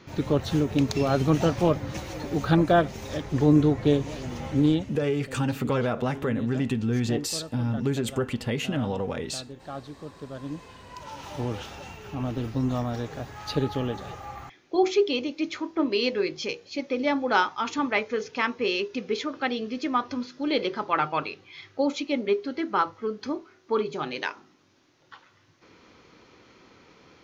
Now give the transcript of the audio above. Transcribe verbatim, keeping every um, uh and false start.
করছিল, কিন্তু আধ ঘন্টার পর ওখানকার এক বন্ধুকে নিয়ে they kind of forgot about Blackberry, and it really did lose its uh, lose its reputation in a lot of ways. কাজও করতে পারেনি, ওর আমাদের বন্ধু আমাদের ছেড়ে চলে যায়। কৌশিকের একটি ছোট্ট মেয়ে রয়েছে, সে তেলিয়ামুড়া আসাম রাইফেলস ক্যাম্পে একটি বেসরকারি ইংরেজি মাধ্যম স্কুলে লেখাপড়া করে। কৌশিকের মৃত্যুতে বাকরুদ্ধ পরিজনেরা।